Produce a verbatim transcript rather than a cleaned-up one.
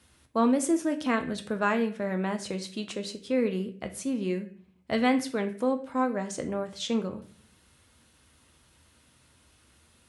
While Missus LeCount was providing for her master's future security at Seaview, events were in full progress at North Shingle.